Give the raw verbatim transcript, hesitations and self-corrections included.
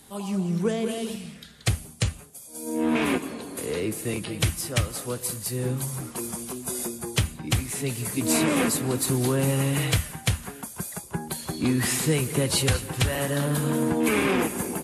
Are you ready? Hey, you think you could tell us what to do? You think you could tell us what to wear? You think that you're better?